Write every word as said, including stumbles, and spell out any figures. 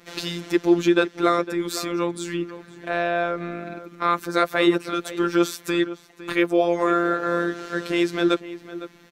puis t'es pas obligé de te planter aussi aujourd'hui. Euh, en faisant faillite, là, tu peux juste prévoir un, un, un quinze mille de